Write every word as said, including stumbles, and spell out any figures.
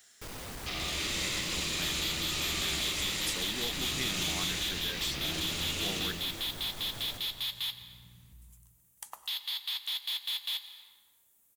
So we'll, we'll need to monitor this uh, forward.